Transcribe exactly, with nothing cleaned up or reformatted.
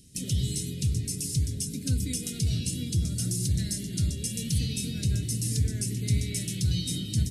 Because we want to launch new products, and uh, we've been sitting behind our computer every day and like